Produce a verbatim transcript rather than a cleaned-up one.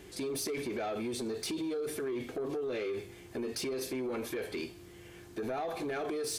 steam safety valve using the T D O three portable lathe and the T S V one fifty. The valve can now be